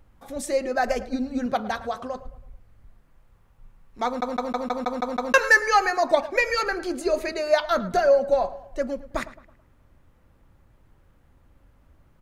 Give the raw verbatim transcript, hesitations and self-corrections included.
foncer de bagaille une pas d'accord avec l'autre. Même yo même encore, même yo même qui dit au fédéré en dedans encore, t'es bon pas.